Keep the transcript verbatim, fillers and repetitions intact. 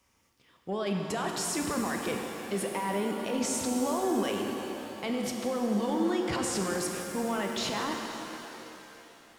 Well, a Dutch supermarket is adding a slow lane, and it's for lonely customers who want to chat